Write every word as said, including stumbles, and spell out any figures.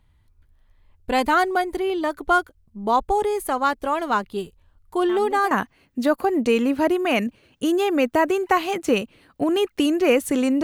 પ્રધાનમંત્રી લગભગ બપોરે સવા ત્રણ વાગ્યે કુલ્લુના જᱚᱠᱷᱚᱱ ᱰᱮᱞᱤᱵᱷᱟᱨᱤ ᱢᱮᱱ ᱤᱧᱮ ᱢᱮᱛᱟᱫᱤᱧ ᱛᱟᱦᱮᱸ ᱡᱮ ᱩᱱᱤ ᱛᱤᱱᱨᱮ ᱥᱤᱞᱤᱱᱰᱟᱨ